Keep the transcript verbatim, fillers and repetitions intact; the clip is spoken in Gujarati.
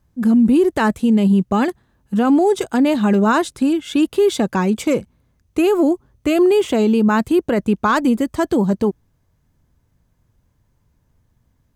ગંભીરતાથી નહીં પણ રમૂજ અને હળવાશથી શીખી શકાય છે તેવું તેમની શૈલીમાંથી પ્રતિપાદિત થતું હતું.